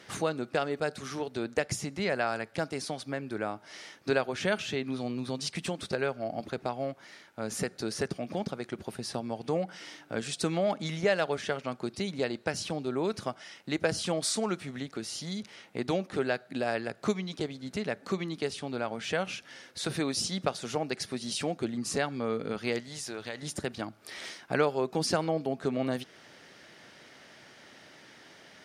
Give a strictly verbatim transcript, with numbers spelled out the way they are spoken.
foi ne permet pas toujours de, d'accéder à la, à la quintessence même de la, de la recherche. Et nous en, nous en discutions tout à l'heure en, en préparant euh, cette, cette rencontre avec le professeur Mordon. Euh, justement, il y a la recherche d'un côté, il y a les patients de l'autre. Les patients sont le public aussi. Et donc, la, la, la communicabilité, la communication de la recherche se fait aussi par ce genre d'exposition que l'INSERM euh, réalise, réalise très bien. Alors, euh, concernant donc mon invité,